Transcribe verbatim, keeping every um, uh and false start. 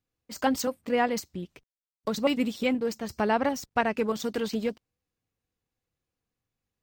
Scansoft Real Speak. Os voy dirigiendo estas palabras para que vosotros y yo